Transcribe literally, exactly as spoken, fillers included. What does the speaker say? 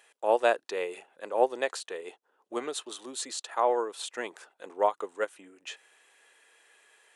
All that day, and all the next day, Wemyss was Lucy's tower of strength and rock of refuge.